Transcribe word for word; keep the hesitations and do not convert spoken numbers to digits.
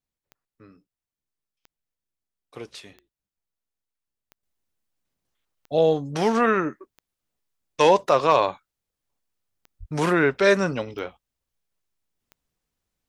음, 그렇지. 어, 물을 넣었다가 물을 빼는 용도야.